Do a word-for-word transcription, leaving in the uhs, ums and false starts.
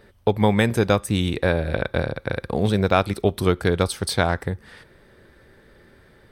Op momenten dat hij uh, uh, ons inderdaad liet opdrukken, dat soort zaken.